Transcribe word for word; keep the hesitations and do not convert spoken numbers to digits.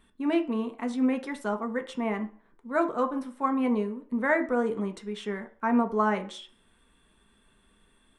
You make me, as you make yourself, a rich man. The world opens before me anew, and very brilliantly, to be sure. I am obliged.